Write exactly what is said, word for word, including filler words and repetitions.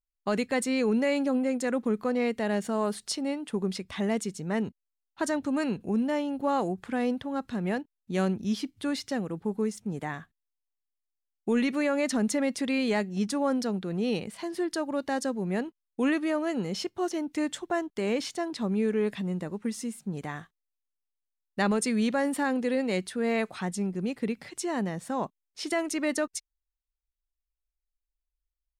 어디까지 온라인 경쟁자로 볼 거냐에 따라서 수치는 조금씩 달라지지만 화장품은 온라인과 오프라인 통합하면 연 이십조 시장으로 보고 있습니다. 올리브영의 전체 매출이 약 이조 원 정도니 산술적으로 따져보면 올리브영은 십 퍼센트 초반대의 시장 점유율을 갖는다고 볼 수 있습니다. 나머지 위반 사항들은 애초에 과징금이 그리 크지 않아서 시장 지배적